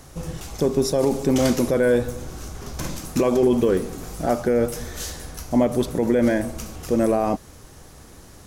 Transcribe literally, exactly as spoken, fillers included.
Totul s-a rupt în momentul în care, la golul doi. Dacă am mai pus probleme până la